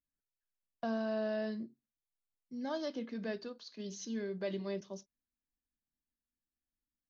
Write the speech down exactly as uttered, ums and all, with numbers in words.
Euh, non, il y a quelques bateaux, parce que ici, euh, bah, les moyens de transport.